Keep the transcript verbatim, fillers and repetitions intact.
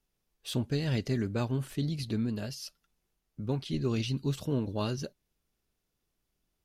Son père était le baron Félix de Menas, banquier d'origine austro-hongroise,